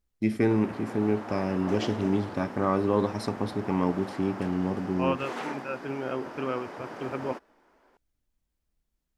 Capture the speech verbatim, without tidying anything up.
في فيلم في فيلم بتاع الباشا تلميذ بتاع كريم عبد العزيز برضه حسن حسني كان موجود فيه، كان اه برضه. ده الفيلم ده فيلم أوي حلو أوي بصراحة، كنت بحبه أكتر.